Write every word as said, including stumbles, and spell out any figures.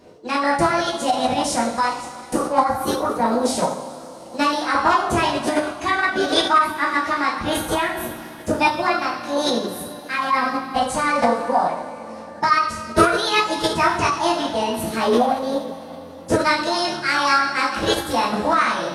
na notable generation but tuko siku za mwisho, na ni about time juu kama believers ama kama Christians tumekuwa na claims, I am a child of God, but dunia ikitafuta evidence haioni. Tuna claim I am a Christian. Why?